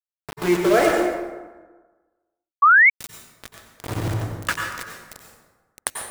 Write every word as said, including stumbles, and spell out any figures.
Dito ay